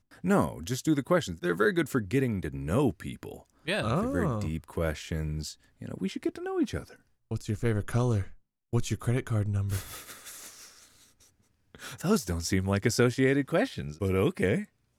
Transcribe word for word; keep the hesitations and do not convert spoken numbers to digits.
No, just do the questions. They're very good for getting to know people. Yeah. Oh. They're very deep questions. You know, we should get to know each other. What's your favorite color? What's your credit card number? Those don't seem like associated questions, but okay.